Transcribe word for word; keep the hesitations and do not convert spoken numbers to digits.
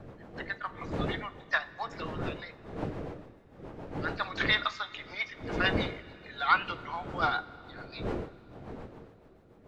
الدكاتره محضرينه بتاع البودله والعلاج. فانت متخيل اصلا كميه التفاني اللي عنده ان هو يعني